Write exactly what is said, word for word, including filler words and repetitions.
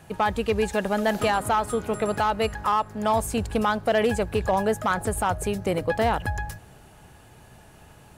Party के बीच गठबंधन के आसार सूत्रों के मुताबिक आप नौ सीट की मांग पर अड़ी, जबकि कांग्रेस पांच से सात सीट देने को तैयार।